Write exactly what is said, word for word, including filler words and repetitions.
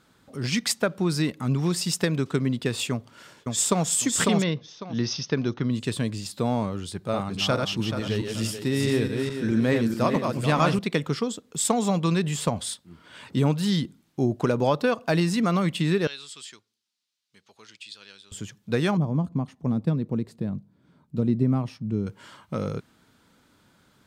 Juxtaposer un nouveau système de communication sans supprimer sans, sans les systèmes de communication existants, je ne sais pas, un chat qui pouvait déjà exister, le mail, et cetera. Donc, on vient rajouter quelque chose sans en donner du sens. Et on dit aux collaborateurs, allez-y maintenant utiliser les réseaux sociaux. Mais pourquoi j'utiliserai les réseaux sociaux? D'ailleurs, ma remarque marche pour l'interne et pour l'externe. Dans les démarches de... Euh,